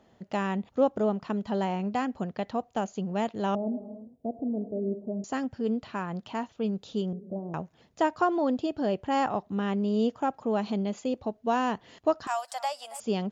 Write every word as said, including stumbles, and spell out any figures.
การรวบรวมคำแถลงด้านผลกระทบต่อสิ่งแวดล้อมรัฐมนตรีโครงสร้างพื้นฐานแคทรีนคิงกล่าวจากข้อมูลที่เผยแพร่ออกมานี้ครอบครัวเฮนเนสซี่พบว่าพวกเขาจะได้ยินเสียง